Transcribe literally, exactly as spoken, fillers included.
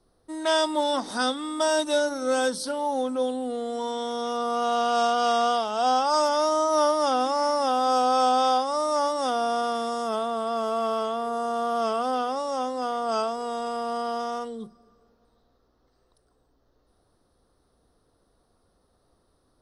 محمد رسول الله